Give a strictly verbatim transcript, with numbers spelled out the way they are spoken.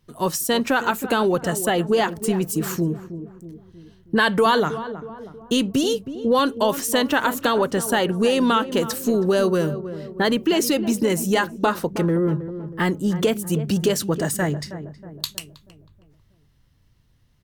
of Central African Waterside where activity full. Na Douala, e be one of Central African Waterside where market full well well. Na the place where business yakba for Cameroon, and e gets the biggest waterside.